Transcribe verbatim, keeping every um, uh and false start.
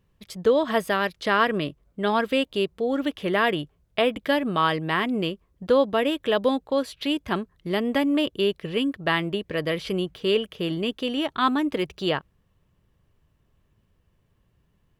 दो हजार चार में नॉर्वे के पूर्व खिलाड़ी एडगर मालमैन ने दो बड़े क्लबों को स्ट्रीथम, लंदन में एक रिंक बैंडी प्रदर्शनी खेल खेलने के लिए आमंत्रित किया।